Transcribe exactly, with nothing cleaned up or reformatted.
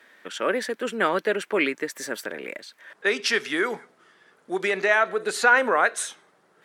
Όρισε τους νεότερους πολίτες της Αυστραλίας. Each of you will be endowed with the same rights